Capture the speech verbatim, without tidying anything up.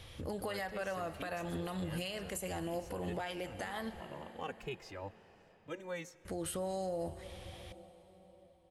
Un collar para, para una mujer que se ganó por un baile tal. A lot of cakes, y'all. But anyways. Puso